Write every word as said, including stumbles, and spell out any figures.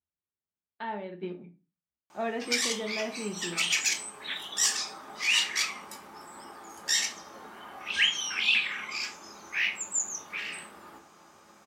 A ver, dime. Ahora sí estoy ya en la definitiva.